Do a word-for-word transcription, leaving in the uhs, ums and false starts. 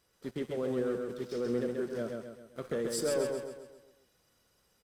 Do people in your particular meetup group? Yeah. Okay, so